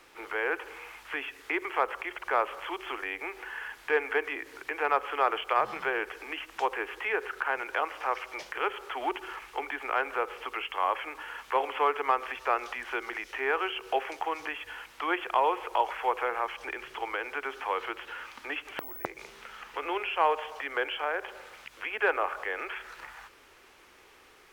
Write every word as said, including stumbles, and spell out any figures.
Welt, sich ebenfalls Giftgas zuzulegen. Denn wenn die internationale Staatenwelt nicht protestiert, keinen ernsthaften Griff tut, um diesen Einsatz zu bestrafen, warum sollte man sich dann diese militärisch, offenkundig, durchaus auch vorteilhaften Instrumente des Teufels nicht zulegen? Und nun schaut die Menschheit wieder nach Genf